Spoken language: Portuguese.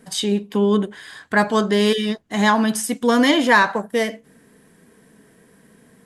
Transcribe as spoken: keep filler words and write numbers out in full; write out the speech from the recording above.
e tudo, para poder realmente se planejar, porque